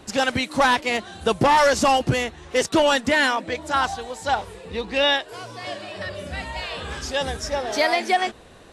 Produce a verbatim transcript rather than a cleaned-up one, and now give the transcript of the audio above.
It's gonna be cracking. The bar is open. It's going down. Big Tasha, what's up? You good? Chilling, chilling. Chilling, chilling.